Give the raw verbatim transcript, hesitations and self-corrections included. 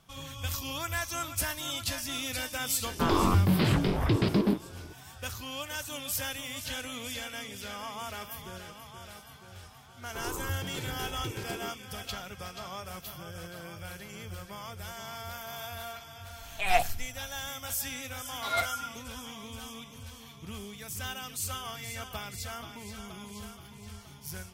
به خون از اون تنی که زیر دست و پا رفته، به خون از اون سری که روی نیزه ها رفته. من از همین الان دلم تا کربلا رفته. غریب مادر وقتی دلم اسیر ماتم بود، روی سرم سایه پرچم بود.